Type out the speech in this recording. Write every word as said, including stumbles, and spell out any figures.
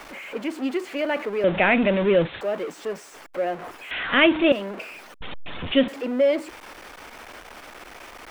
it just you just feel like a real gang and a real squad. It's just brilliant. I think just immerse